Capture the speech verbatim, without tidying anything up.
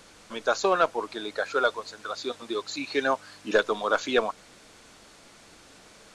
metasona porque le cayó la concentración de oxígeno y la tomografía